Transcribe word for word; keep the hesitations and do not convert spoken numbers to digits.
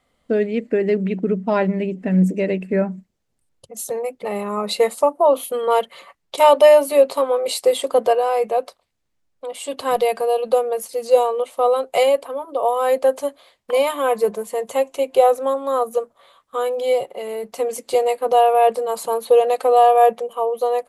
söyleyip böyle bir grup halinde gitmemiz gerekiyor. Kesinlikle ya. Şeffaf olsunlar. Kağıda yazıyor, tamam işte şu kadar aidat, şu tarihe kadar dönmesi rica olunur falan. E tamam da o aidatı neye harcadın? Sen tek tek yazman lazım. Hangi e, temizlikçiye ne kadar verdin, asansöre ne kadar verdin, havuza ne